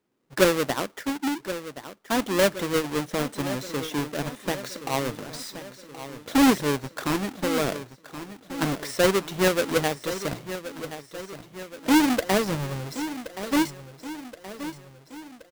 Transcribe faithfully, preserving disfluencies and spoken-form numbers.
Go without treatment? Go without treatment? I'd love to hear your thoughts on this issue that affects all of us. Please leave a comment below. I'm excited to hear what you have to say. And as always,